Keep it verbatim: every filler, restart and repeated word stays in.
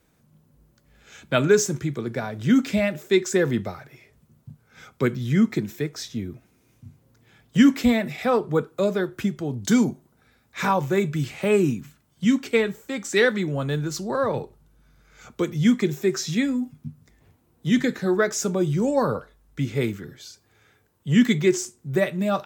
Now listen, people of God, you can't fix everybody, but you can fix you. You can't help what other people do, how they behave. You can't fix everyone in this world, but you can fix you. You can correct some of your behaviors. You could get that nail